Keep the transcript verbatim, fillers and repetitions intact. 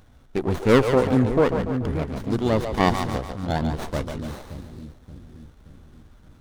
It was therefore important to have as little as possible on this legend.